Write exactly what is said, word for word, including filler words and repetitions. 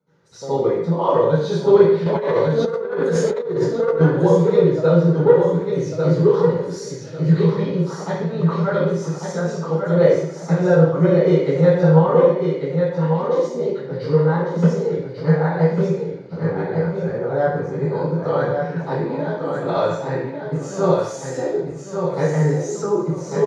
slowly tomorrow. That's just the way tomorrow. That's the one thing it does is the one thing it does ruchnius. You can be, I can be incredibly successful today. I can have a great day, and have tomorrow, and have tomorrow make a dramatic mistake. And I think, what happens to me all the time? I think it happens to us, and it's so upsetting. It's so, and it's so, it's so.